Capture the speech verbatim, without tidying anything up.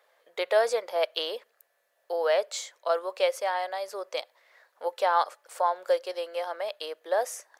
detergent है ए O H और वो कैसे आयोनाइज होते हैं, वो क्या फॉर्म करके देंगे हमें, ए प्लस